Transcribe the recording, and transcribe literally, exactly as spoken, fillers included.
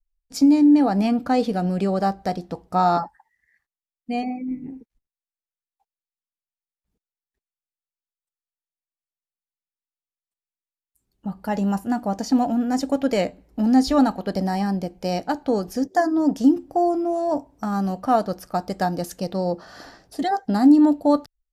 いちねんめは年会費が無料だったりとか、ね、わかります。なんか私も同じことで、同じようなことで悩んでて、あとずっとあの銀行の、あのカード使ってたんですけど、それだと何にもこう